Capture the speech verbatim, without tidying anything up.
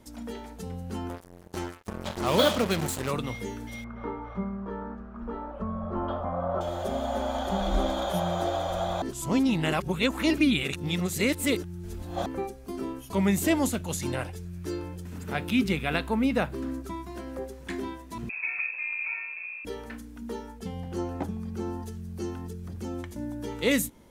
Ahora probemos el horno. Soy Nina Comencemos a cocinar. Aquí llega la comida. Es